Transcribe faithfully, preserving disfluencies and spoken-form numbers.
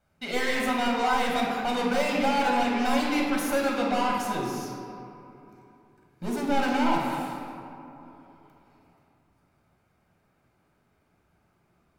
The areas of my life, I'm, I'm obeying God in like ninety percent of the boxes. Isn't that enough?